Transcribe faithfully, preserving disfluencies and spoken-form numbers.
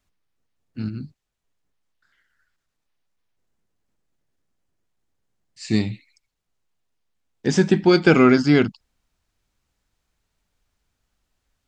Ujú. Sí. Ese tipo de terror es divertido.